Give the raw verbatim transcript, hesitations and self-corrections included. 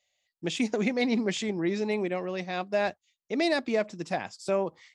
Machine, we may need machine reasoning. We don't really have that. It may not be up to the task. So